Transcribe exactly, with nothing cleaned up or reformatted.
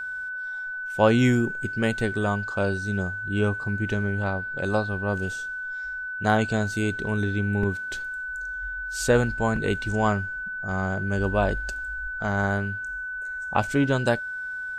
For you, it may take long because you know your computer may have a lot of rubbish. Now you can see it only removed seven point eight one uh, megabyte, and after you done that,